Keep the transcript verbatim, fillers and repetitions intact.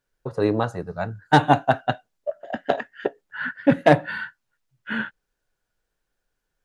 Sorry Mas gitu kan.